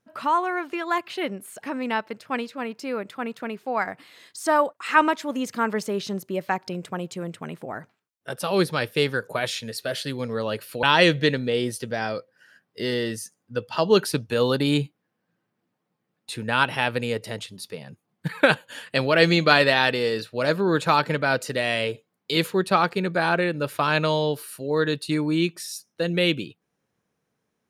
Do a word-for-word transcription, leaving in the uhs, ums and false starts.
caller of the elections coming up in twenty twenty-two and twenty twenty-four. So how much will these conversations be affecting twenty-two and twenty-four? That's always my favorite question, especially when we're like, four. What I have been amazed about is the public's ability to not have any attention span. And what I mean by that is whatever we're talking about today, if we're talking about it in the final four to two weeks, then maybe.